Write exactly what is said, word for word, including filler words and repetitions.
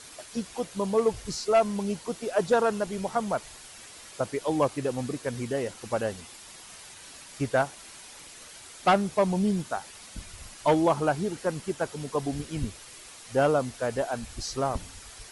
ikut memeluk Islam, mengikuti ajaran Nabi Muhammad, tapi Allah tidak memberikan hidayah kepadanya. Kita tanpa meminta, Allah lahirkan kita ke muka bumi ini dalam keadaan Islam,